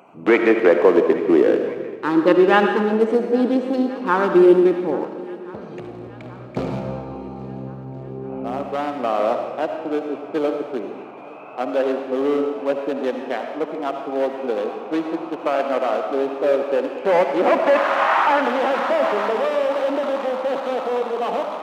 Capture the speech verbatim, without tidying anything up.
Brightness record within two years. I'm Debbie Ransom and this is B B C Caribbean Report. Our Brian Lara, absolutely still at the creek, under his maroon West Indian cap, looking up towards Lewis. three sixty-five not out. Lewis goes in short. He hooks it, and he has taken the world individual test record with a hook.